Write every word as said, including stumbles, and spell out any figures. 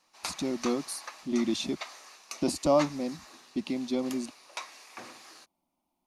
Sternberg's leadership, the Stahlhelm became Germany's